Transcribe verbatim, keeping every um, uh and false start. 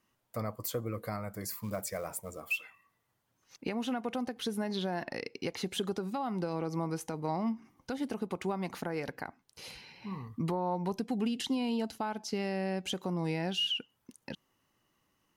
to na potrzeby lokalne to jest Fundacja Las na Zawsze. Ja muszę na początek przyznać, że jak się przygotowywałam do rozmowy z tobą, to się trochę poczułam jak frajerka. Hmm. Bo, bo ty publicznie i otwarcie przekonujesz,